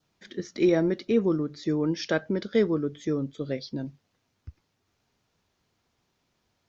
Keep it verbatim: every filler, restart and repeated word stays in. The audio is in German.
ist eher mit Evolution statt mit Revolution zu rechnen.